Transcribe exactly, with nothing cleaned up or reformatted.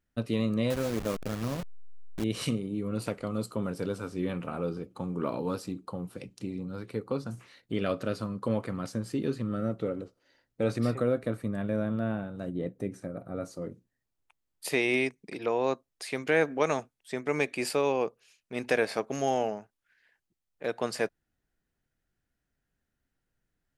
Uno tiene dinero y la otra no. Y, y uno saca unos comerciales así bien raros, de, con globos y confetis y no sé qué cosa. Y la otra son como que más sencillos y más naturales. Pero sí me Sí. acuerdo que al final le dan la, la Jetex a la, a la Zoe. Sí, y luego siempre, bueno, siempre me quiso, me interesó como el concepto